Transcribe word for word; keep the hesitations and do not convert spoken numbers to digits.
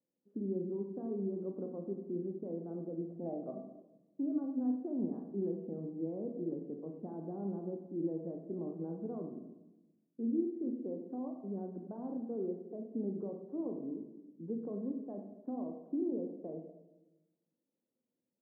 Jezusa i Jego propozycji życia ewangelicznego. Nie ma znaczenia, ile się wie, ile się posiada, nawet ile rzeczy można zrobić. Liczy się to, jak bardzo jesteśmy gotowi wykorzystać to, kim jesteśmy